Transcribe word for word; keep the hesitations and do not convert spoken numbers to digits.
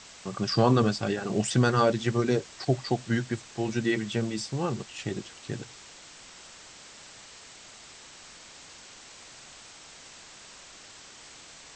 Bakın şu anda mesela yani Osimhen harici böyle çok çok büyük bir futbolcu diyebileceğim bir isim var mı şeyde Türkiye'de?